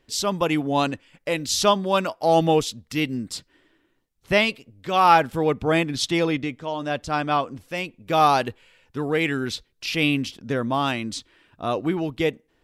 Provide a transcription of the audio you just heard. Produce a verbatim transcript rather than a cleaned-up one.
somebody won and someone almost didn't. Thank God for what Brandon Staley did calling that timeout, and thank God the Raiders changed their minds. Uh, we will get